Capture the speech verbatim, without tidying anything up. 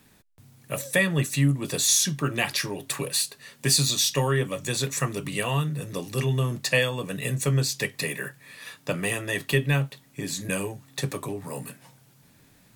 A family feud with a supernatural twist. This is a story of a visit from the beyond and the little-known tale of an infamous dictator. The man they've kidnapped is no typical Roman.